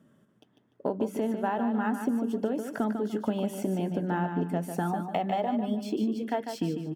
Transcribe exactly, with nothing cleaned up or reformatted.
Observar um máximo de dois campos de conhecimento na aplicação é meramente indicativo.